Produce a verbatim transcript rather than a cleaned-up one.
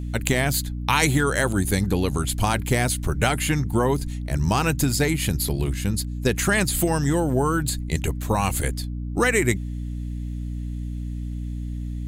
Podcast, I Hear Everything delivers podcast production, growth, and monetization solutions that transform your words into profit. Ready to